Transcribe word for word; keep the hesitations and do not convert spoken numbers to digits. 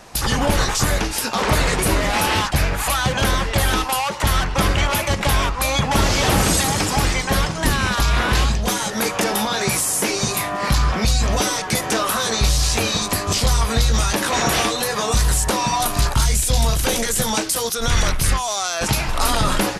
You want a trick? I'll bring it to you. Five knock and I'm all top, rock you like a cop me while you're upset, talking knock knock. Why make the money see? Me, why get the honey? She traveling in my car, living like a star. Ice on my fingers and my toes and I'm a toys. Uh.